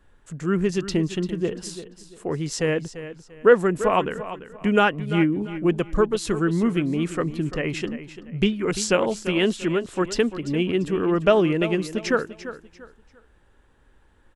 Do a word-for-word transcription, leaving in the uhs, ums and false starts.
drew his attention to this, for he said, "Reverend Father, do not you, with the purpose of removing me from temptation, be yourself the instrument for tempting me into a rebellion against the church?"